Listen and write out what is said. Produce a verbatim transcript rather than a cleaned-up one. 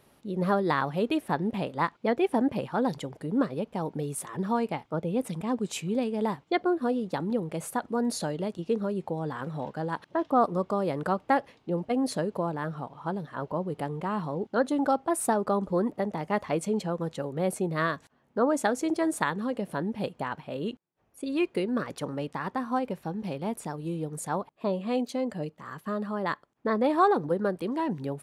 然後撈起啲粉皮啦，有啲粉皮可能仲捲埋一嚿未散開嘅，我哋一陣間會處理嘅啦。一般可以飲用嘅室溫水咧，已經可以過冷河噶啦。不過我個人覺得用冰水過冷河可能效果會更加好。我轉個不鏽鋼盤，等大家睇清楚我做咩先吓。我會首先將散開嘅粉皮夾起，至於捲埋仲未打得開嘅粉皮咧，就要用手輕輕將佢打翻開啦。嗱，你可能會問點解唔用